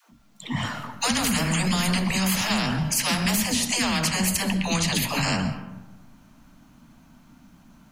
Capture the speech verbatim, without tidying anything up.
One of them reminded me of her, so I messaged the artist and bought it for her.